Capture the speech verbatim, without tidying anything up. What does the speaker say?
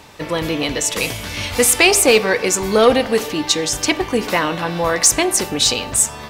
the blending industry. The Space Saver is loaded with features typically found on more expensive machines.